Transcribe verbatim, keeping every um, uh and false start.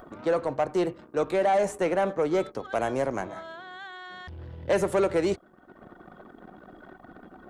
y quiero compartir lo que era este gran proyecto para mi hermana. Eso fue lo que dijo.